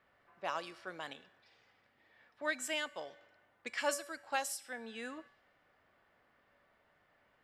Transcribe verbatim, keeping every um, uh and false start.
value for money. For example, because of requests from you,